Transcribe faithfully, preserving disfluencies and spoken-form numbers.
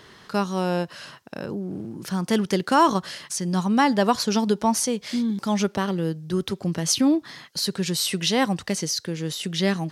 corps, euh, ou, enfin, tel ou tel corps, c'est normal d'avoir ce genre de pensée. Mmh. Quand je parle d'autocompassion, ce que je suggère, en tout cas c'est ce que je suggère en